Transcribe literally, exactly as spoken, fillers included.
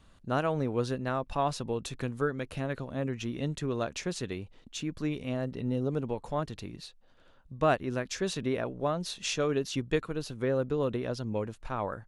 Not only was it now possible to convert mechanical energy into electricity cheaply and in illimitable quantities, but electricity at once showed its ubiquitous availability as a mode of power.